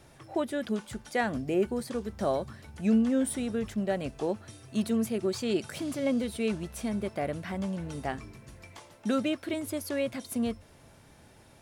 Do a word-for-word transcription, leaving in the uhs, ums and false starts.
호주 도축장 네 곳으로부터 육류 수입을 중단했고 이 중 세 곳이 퀸즐랜드주에 위치한 데 따른 반응입니다. 루비 프린세소에 탑승했